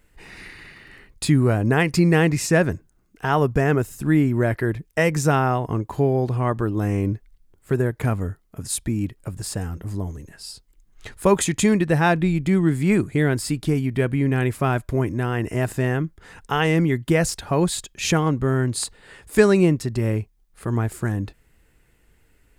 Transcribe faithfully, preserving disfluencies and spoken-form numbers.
To uh, nineteen ninety-seven, Alabama three record, Exile on Cold Harbor Lane, for their cover of The Speed of the Sound of Loneliness. Folks, you're tuned to the How Do You Do review here on C K U W ninety-five point nine F M. I am your guest host, Sean Burns, filling in today for my friend